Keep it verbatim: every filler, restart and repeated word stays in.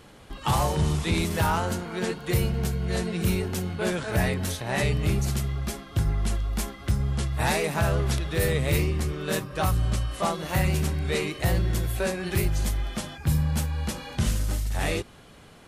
Al die nare dingen, hier begrijpt hij niet. Hij huilt de hele dag van heimwee en verdriet. Hij